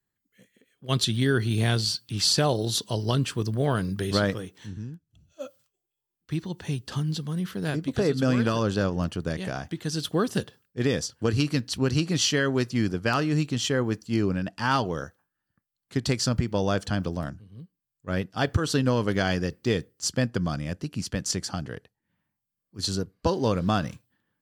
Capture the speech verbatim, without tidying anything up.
once a year he has he sells a lunch with Warren, basically. Right. Mm-hmm. Uh, people pay tons of money for that. People pay a million dollars to have lunch with that yeah, guy because it's worth it. It is. What he can what he can share with you, the value he can share with you in an hour could take some people a lifetime to learn. Mm-hmm. Right? I personally know of a guy that did spent the money. I think he spent six hundred dollars, which is a boatload of money.